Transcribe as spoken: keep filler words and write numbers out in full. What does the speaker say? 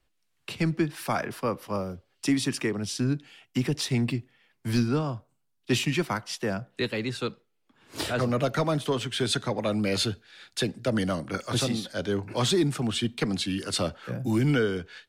kæmpe fejl fra, fra tv-selskabernes side, ikke at tænke videre. Det synes jeg faktisk, det er. Det er rigtig sundt. Altså, når der kommer en stor succes, så kommer der en masse ting, der minder om det. Og præcis. Sådan er det jo. Også inden for musik, kan man sige. Altså, ja. uden øh,